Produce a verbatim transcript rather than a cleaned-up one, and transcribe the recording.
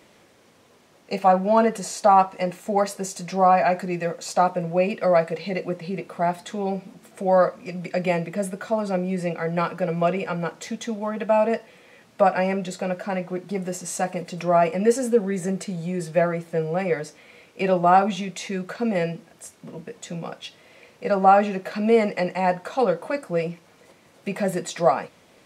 If I wanted to stop and force this to dry, I could either stop and wait, or I could hit it with the heated craft tool. For, again, because the colors I'm using are not going to muddy, I'm not too, too worried about it. But I am just going to kind of give this a second to dry. And this is the reason to use very thin layers. It allows you to come in, that's a little bit too much, it allows you to come in and add color quickly because it's dry.